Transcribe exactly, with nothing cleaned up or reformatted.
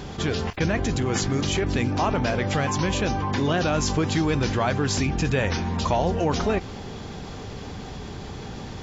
connected to a smooth shifting automatic transmission. Let us put you in the driver's seat today. Call or click